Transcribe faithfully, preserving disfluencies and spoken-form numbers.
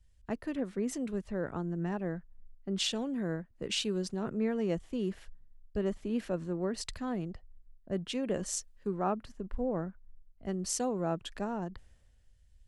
I could have reasoned with her on the matter, and shown her that she was not merely a thief, but a thief of the worst kind, a Judas who robbed the poor, and so robbed God.